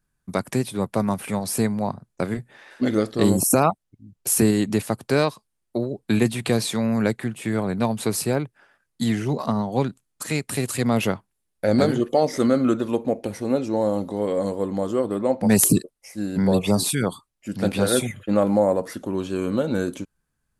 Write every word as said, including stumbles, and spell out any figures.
impacter, tu dois pas m'influencer moi, t'as vu? Et Exactement. ça, c'est des facteurs où l'éducation, la culture, les normes sociales, ils jouent un rôle très très très majeur. Et T'as même, vu? je pense, même le développement personnel joue un, gros- un rôle majeur dedans parce Mais que c'est, si, mais bah, bien si sûr, tu mais bien t'intéresses sûr, finalement à la psychologie humaine et tu